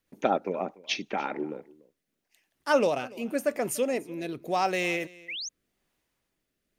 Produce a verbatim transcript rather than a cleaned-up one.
a citarlo. Allora, in questa canzone nel quale